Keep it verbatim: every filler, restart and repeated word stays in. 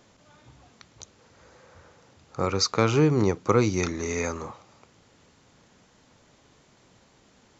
расскажи мне про елену